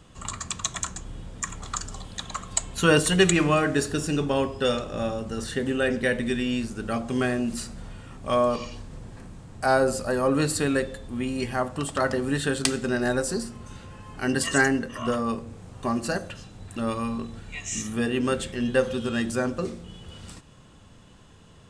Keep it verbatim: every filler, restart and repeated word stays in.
So yesterday we were discussing about uh, uh, the schedule line categories, the documents. Uh, as I always say, like, we have to start every session with an analysis, understand the concept, uh, very much in depth with an example.